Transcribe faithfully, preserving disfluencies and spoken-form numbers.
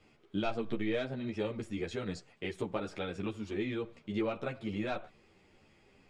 Las autoridades han iniciado investigaciones, esto para esclarecer lo sucedido y llevar tranquilidad